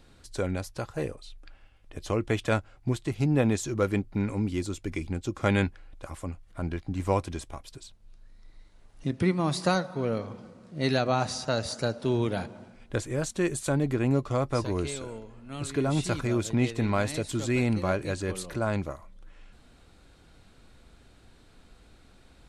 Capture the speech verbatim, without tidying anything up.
Zöllners Zachäus. Der Zollpächter musste Hindernisse überwinden, um Jesus begegnen zu können. Davon handelten die Worte des Papstes. Il primo ostacolo è la bassa statura. Das erste ist seine geringe Körpergröße. Es gelang Zachäus nicht, den Meister zu sehen, weil er selbst klein war.